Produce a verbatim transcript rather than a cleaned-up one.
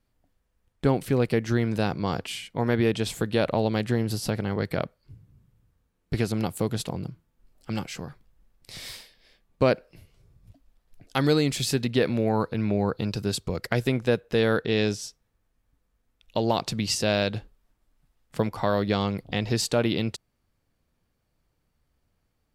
don't feel like I dream that much. Or maybe I just forget all of my dreams the second I wake up because I'm not focused on them. I'm not sure. But I'm really interested to get more and more into this book. I think that there is a lot to be said from Carl Jung and his study into